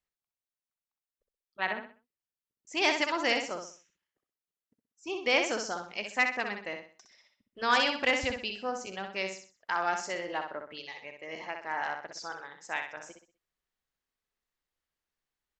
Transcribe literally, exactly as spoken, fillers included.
Claro. Sí, hacemos de esos. Sí, de esos son, exactamente. No hay un precio fijo, sino que es a base de la propina que te deja cada persona. Exacto, así.